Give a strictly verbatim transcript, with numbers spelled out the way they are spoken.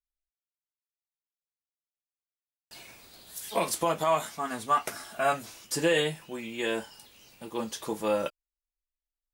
Welcome to Point Power, my name's Matt. Um, today we uh, are going to cover